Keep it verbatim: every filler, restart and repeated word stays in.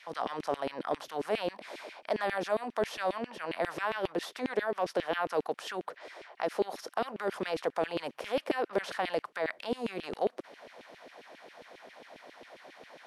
of de ambtenaar in Amstelveen. En naar zo'n persoon, zo'n ervaren bestuurder, was de raad ook op zoek. Hij volgt oud-burgemeester Pauline Krikke waarschijnlijk per één juli op.